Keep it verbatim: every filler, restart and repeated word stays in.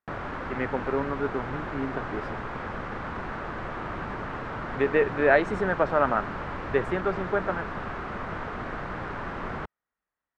y me compré uno de dos mil quinientas piezas. De, de, de ahí sí se me pasó a la mano. De ciento cincuenta me...